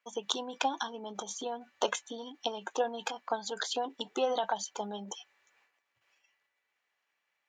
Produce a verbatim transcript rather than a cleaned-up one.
desde química, alimentación, textil, electrónica, construcción y piedra básicamente.